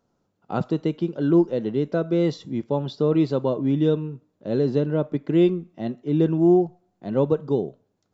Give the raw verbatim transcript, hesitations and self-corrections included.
after taking a look at the database we found stories about William Alexander Pickering and Ian Woo and Robert Goh